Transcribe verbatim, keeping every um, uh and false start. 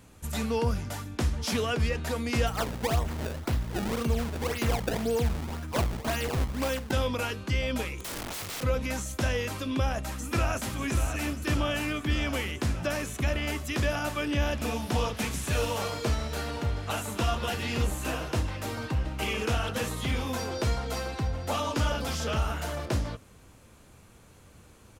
Стеной человеком я отпал, вернул я домой. Стоит мой дом родимый, в пороге стоит мать. Здравствуй, сын, ты мой любимый, дай скорее тебя обнять. Ну вот и все, освободился, и радостью полна душа.